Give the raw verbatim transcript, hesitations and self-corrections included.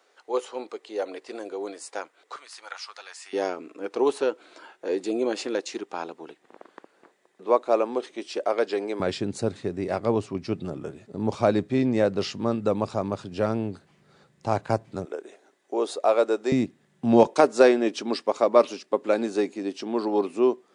اوس هم پکې امنیتي ننګونې شته، کومې سیمې راښودلی سي یا تر اوسه جنګي ماشین لا چیرې فعاله بولئ؟ دوه کاله مخکې چې هغه جنګي ماشین څرخېدی هغه اوس وجود نه لري. مخالفین یا دښمن د مخامخ جنګ طاقت نه لري. اوس هغه د دې موقت ځای نه چې موږ په خبر شو چې په پلاني ځای کې دی چې موږ ورځو